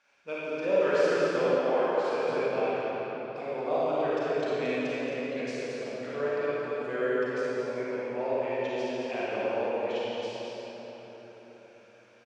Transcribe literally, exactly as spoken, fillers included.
Let the dead our sins no more, says Elijah. I will not undertake to maintain against this uncorrected but very present flame of all ages and of all nations.